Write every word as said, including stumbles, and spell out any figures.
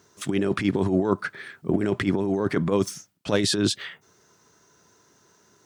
We know people who work, we know people who work at both places.